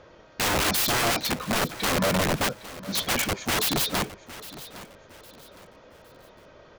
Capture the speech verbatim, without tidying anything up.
The scientific work done by the Special Forces